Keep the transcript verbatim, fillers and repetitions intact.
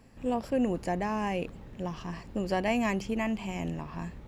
แล้วคือหนูจะได้เหรอคะหนูจะได้งานที่นั่นแทนเหรอคะ